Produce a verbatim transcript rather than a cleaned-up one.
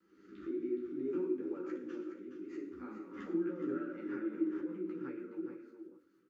You know, the what can what can you say? Cooler and higher. What do you think higher?